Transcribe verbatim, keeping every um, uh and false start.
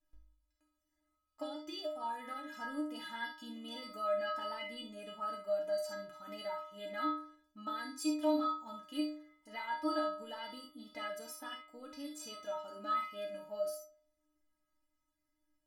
कति अर्डरहरू त्यहाँ किनमेल गर्नका लागि निर्भर गर्दछन् भनेर हेर्न मानचित्रमा अङ्कित रातो र गुलाबी इँटा जस्ता कोठे क्षेत्रहरूमा हेर्नुहोस्।